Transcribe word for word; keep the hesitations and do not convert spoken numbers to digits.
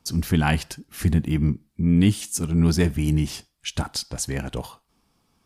Und vielleicht findet eben nichts oder nur sehr wenig statt. Das wäre doch